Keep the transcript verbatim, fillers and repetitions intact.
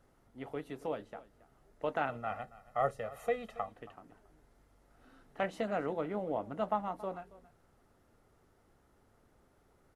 你回去做一下，不但难，而且非常非常难。但是现在如果用我们的方法做呢，